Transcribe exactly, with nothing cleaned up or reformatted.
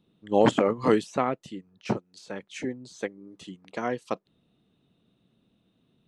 我想去沙田秦石邨盛田街佛